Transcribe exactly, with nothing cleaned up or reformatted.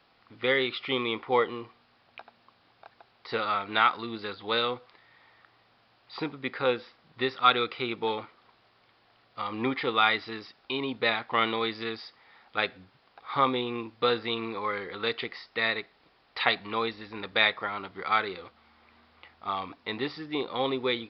very extremely important to uh, not lose as well, simply because this audio cable um, neutralizes any background noises like humming, buzzing, or electric static type noises in the background of your audio. Um, and this is the only way you